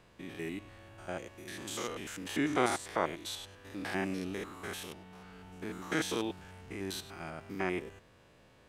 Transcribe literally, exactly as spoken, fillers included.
the uh, from two vast plates containing liquid crystal. The crystal is uh, made